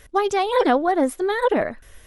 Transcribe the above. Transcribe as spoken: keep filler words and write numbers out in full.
Why, Diana, what is the matter?